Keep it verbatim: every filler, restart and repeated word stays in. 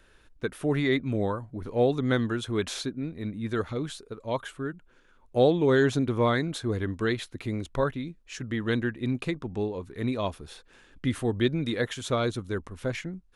that forty-eight more, with all the members who had sitten in either house at Oxford, all lawyers and divines who had embraced the king's party, should be rendered incapable of any office, be forbidden the exercise of their profession,